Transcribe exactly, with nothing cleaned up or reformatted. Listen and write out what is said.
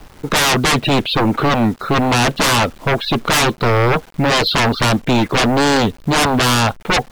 เก้าได้ถีบสูงขึ้นขึ้นมาจากหกสิบเก้าโตเมื่อ สองถึงสาม ปีก่อนนี้ย้อนว่าพวก